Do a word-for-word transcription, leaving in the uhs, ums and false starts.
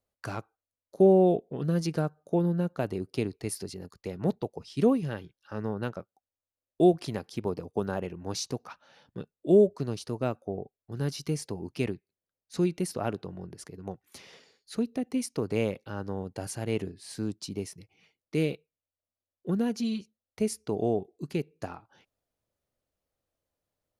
学校同じ学校の中で受けるテストじゃなくて、もっとこう広い範囲、あの、なんか大きな規模で行われる模試とか、ま、多くの人がこう同じテストを受ける、そういうテストあると思うんですけれども、そういったテストで、あの、出される数値ですね。で、同じテストを受けた